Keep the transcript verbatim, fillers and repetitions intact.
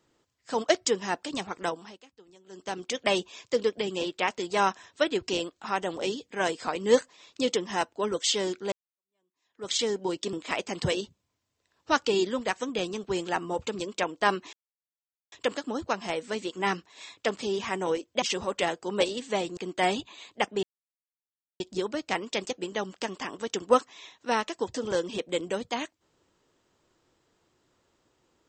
Không ít trường hợp các nhà hoạt động hay các tù nhân lương tâm trước đây từng được đề nghị trả tự do với điều kiện họ đồng ý rời khỏi nước, như trường hợp của luật sư Lê, luật sư Bùi Kim Khải Thanh Thủy. Hoa Kỳ luôn đặt vấn đề nhân quyền làm một trong những trọng tâm trong các mối quan hệ với Việt Nam, trong khi Hà Nội đang sự hỗ trợ của Mỹ về kinh tế, đặc biệt giữa bối cảnh tranh chấp Biển Đông căng thẳng với Trung Quốc và các cuộc thương lượng hiệp định đối tác